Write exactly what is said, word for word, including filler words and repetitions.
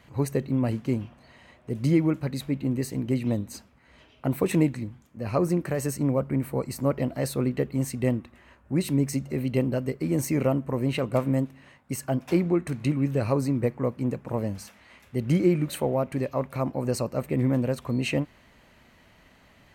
hosted in Mahikeng. The D A will participate in these engagements. Unfortunately, the housing crisis in Ward twenty-four is not an isolated incident, which makes it evident that the A N C-run provincial government is unable to deal with the housing backlog in the province. The D A looks forward to the outcome of the South African Human Rights Commission